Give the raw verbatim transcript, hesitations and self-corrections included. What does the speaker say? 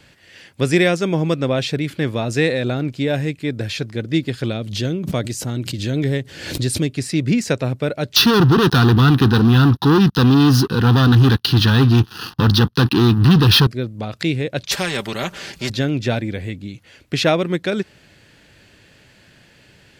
वज़ीर-ए-आज़म मोहम्मद नवाज शरीफ ने वाज़े ऐलान किया है कि दहशतगर्दी के खिलाफ जंग पाकिस्तान की जंग है, जिसमें किसी भी सतह पर अच्छे और बुरे तालिबान के दरमियान कोई तमीज़ रवा नहीं रखी जाएगी और जब तक एक भी दहशतगर्द बाकी है, अच्छा या बुरा, ये जंग जारी रहेगी। पेशावर में कल